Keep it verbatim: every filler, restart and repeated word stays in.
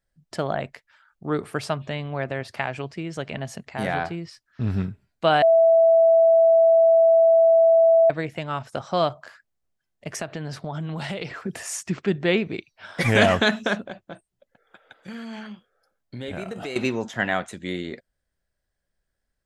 to like root for something where there's casualties, like innocent casualties. Yeah. Mm-hmm. But everything off the hook except in this one way with the stupid baby. Yeah. Maybe yeah. the baby will turn out to be